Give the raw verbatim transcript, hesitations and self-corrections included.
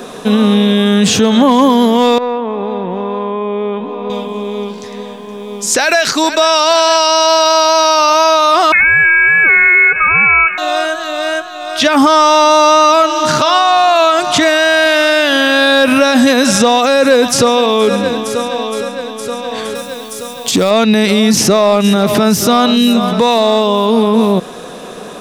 شما سر خوبا جهان خاک ره زائرتون جان عیسی نفسان با